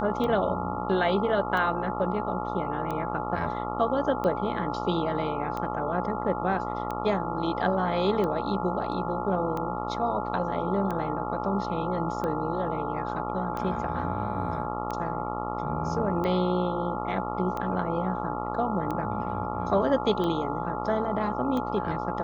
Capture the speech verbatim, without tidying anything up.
เท่าที่เราไลค์ที่เราตามนะ คนที่เขาเขียนอะไรอย่างเงี้ยค่ะเขาครับเขาก็จะเปิดให้อ่านฟรีอะไรอย่างเงี้ยค่ะ แต่ว่าถ้าเกิดว่าอย่าง read Align หรือว่าอีบุ๊กอะอีบุ๊กเราชอบอะไรเรื่องอะไรเราก็ต้องใช้เงินซื้ออะไรอย่างเงี้ยค่ะ เพื่ออ่ที่จะอ่านค่ะใช่ อืส่วนในแอป read Align อะค่ะ ก็เหมือนแบบ มเขาก็จะติดเหรียญค่ะจอยลดาก็มีติดครับนะคะแต่